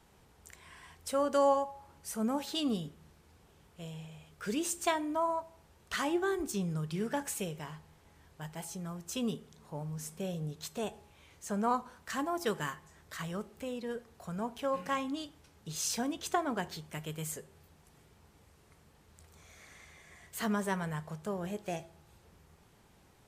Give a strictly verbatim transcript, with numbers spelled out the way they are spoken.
ちょうどその日に、えー、クリスチャンの台湾人の留学生が私のうちにホームステイに来て、その彼女が通っているこの教会に一緒に来たのがきっかけです。さまざまなことを経て、